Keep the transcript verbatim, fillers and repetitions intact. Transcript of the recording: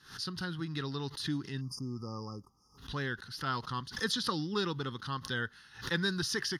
sometimes we can get a little too into the like player style comps. It's just a little bit of a comp there. And then the six